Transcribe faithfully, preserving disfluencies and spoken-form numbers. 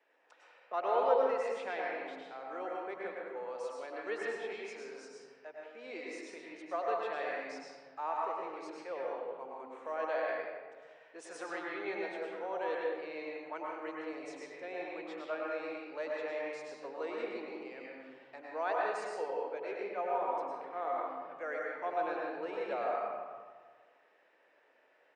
But all of this changed uh, real quick, of course, when the risen Jesus appears to his brother James after he was killed on Good Friday. This is a reunion that's recorded in First Corinthians fifteen, which not only led James to believe in him and write this book, but even go on to become a very prominent leader